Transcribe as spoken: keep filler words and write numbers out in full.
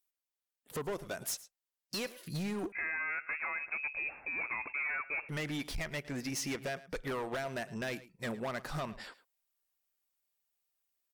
for both events. If you maybe you can't make the D C event, but you're around that night and want to come,